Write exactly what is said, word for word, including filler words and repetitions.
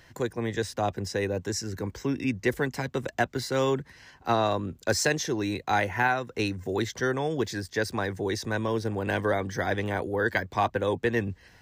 Quick, let me just stop and say that this is a completely different type of episode. Um, essentially, I have a voice journal, which is just my voice memos, and whenever I'm driving at work, I pop it open and